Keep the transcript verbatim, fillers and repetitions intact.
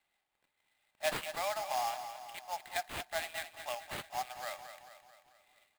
As he rode along, people kept spreading their cloaks on the road.